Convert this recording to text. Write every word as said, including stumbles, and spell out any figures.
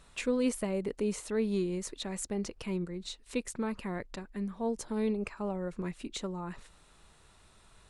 truly say that these three years which I spent at Cambridge fixed my character and the whole tone and colour of my future life.